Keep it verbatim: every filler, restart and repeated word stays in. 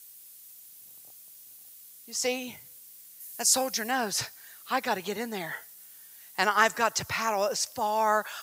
You see, that soldier knows, I got to get in there. And I've got to paddle as far